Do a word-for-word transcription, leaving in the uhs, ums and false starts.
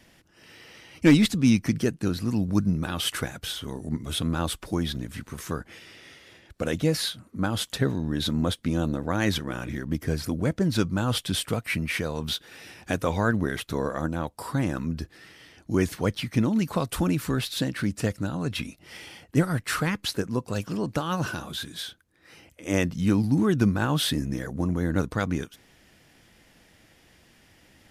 You know, it used to be you could get those little wooden mouse traps or some mouse poison if you prefer. But I guess mouse terrorism must be on the rise around here because the weapons of mouse destruction shelves at the hardware store are now crammed with what you can only call twenty-first century technology. There are traps that look like little doll houses, and you lure the mouse in there one way or another, probably a